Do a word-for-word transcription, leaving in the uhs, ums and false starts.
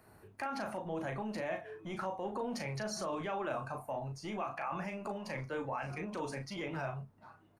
監察服務提供者，以確保工程質素優良及防止或減輕工程對環境造成之影響。